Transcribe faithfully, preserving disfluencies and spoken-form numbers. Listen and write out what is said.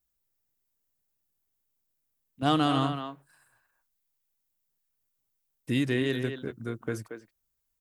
Não, não, não. Tirei ele do, co- do coisa.